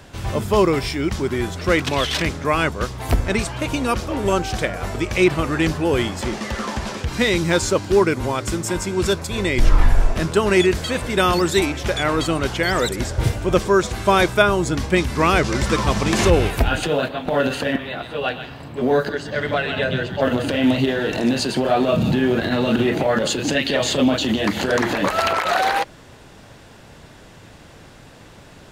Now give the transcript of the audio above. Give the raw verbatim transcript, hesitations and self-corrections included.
A photo shoot with his trademark pink driver, and he's picking up the lunch tab for the eight hundred employees here. Ping has supported Watson since he was a teenager and donated fifty dollars each to Arizona charities for the first five thousand pink drivers the company sold. I feel like I'm part of the family. I feel like the workers, everybody together is part of a family here, and this is what I love to do and I love to be a part of. So thank y'all so much again for everything.